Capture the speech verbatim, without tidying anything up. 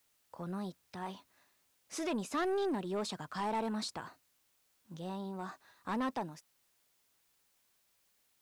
この一帯、すでにさんにんの利用者が変えられました。原因はあなたの